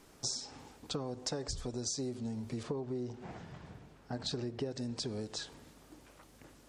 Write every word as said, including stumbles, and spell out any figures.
to our text for this evening before we actually get into it.